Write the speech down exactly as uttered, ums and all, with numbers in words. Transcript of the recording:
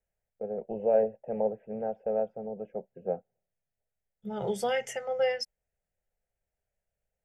Böyle uzay temalı filmler seversen o da çok güzel. Ha, uzay temalı